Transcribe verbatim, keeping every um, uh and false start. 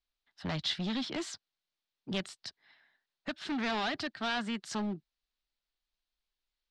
vielleicht schwierig ist. Jetzt hüpfen wir heute quasi zum